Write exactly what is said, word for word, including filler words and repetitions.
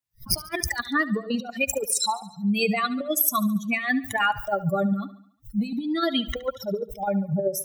फल कहाँ गइरहेको छ भन्ने राम्रो संज्ञान प्राप्त गर्न विभिन्न रिपोर्टहरू पढ्नुहोस्।